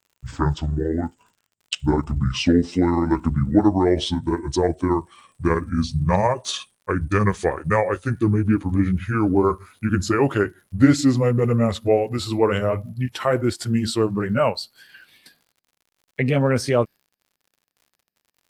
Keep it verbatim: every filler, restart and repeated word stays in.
Phantom wallet. That could be Soulflare. That could be whatever else that it's out there that is not identified. Now, I think there may be a provision here where you can say, okay, this is my MetaMask wallet. This is what I have. You tie this to me so everybody knows. Again, we're going to see how